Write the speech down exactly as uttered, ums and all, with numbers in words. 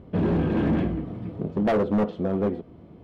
It's about as much as my legs